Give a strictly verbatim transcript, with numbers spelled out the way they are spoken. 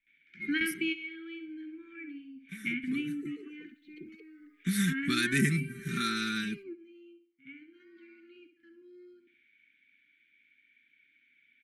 بعدين آه